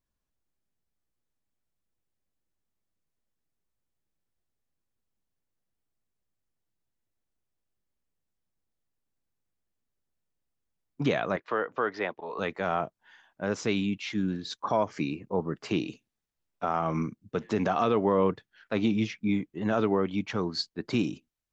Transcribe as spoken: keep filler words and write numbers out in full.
Yeah, like for for example, like uh let's say you choose coffee over tea. Um, but in the other world, like you you, you in the other world you chose the tea.